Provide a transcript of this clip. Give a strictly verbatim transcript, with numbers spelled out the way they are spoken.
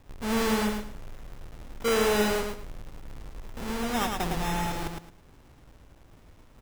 ไม่อยากแต่งงาน